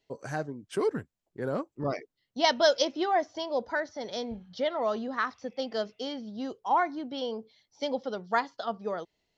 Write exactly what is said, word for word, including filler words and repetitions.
having children, you know? Right. Yeah, but if you're a single person in general, you have to think of, is you, are you being single for the rest of your life?